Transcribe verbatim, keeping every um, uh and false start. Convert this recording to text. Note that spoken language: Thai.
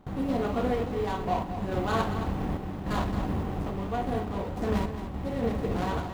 พี่เนี่ยเราก็เลยพยายามบอกเธอว่าสมมติว่าเธอโกรธใช่ไหมที่เธอนึกถึงว่า